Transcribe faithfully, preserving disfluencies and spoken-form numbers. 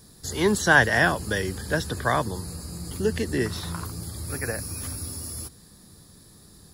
It's inside out, babe. That's the problem. Look at this. Look at that.